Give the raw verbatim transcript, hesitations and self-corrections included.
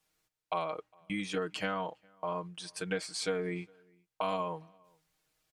uh use your account um just to necessarily um